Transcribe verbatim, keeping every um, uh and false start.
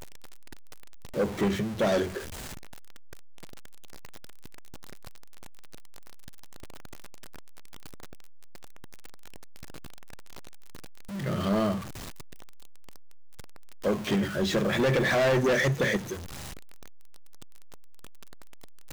اوكي فهمت عليك. اها اوكي هشرح لك الحاجة حتة حتة.